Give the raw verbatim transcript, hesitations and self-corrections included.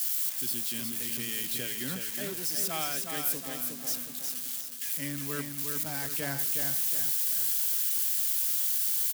This is Jim, a k a. Chattanooga. Hey, this is Side, Grateful Dead. And we're, and we're back, back, back, back, back.